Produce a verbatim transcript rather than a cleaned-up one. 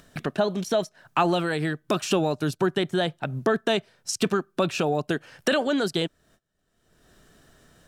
propelled themselves. I love it right here. Buck Showalter's birthday today. Happy birthday, Skipper Buck Showalter. They don't win those games.